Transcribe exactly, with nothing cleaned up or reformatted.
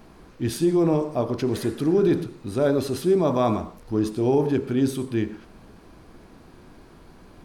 I sigurno, ako ćemo se truditi zajedno sa svima vama koji ste ovdje prisutni,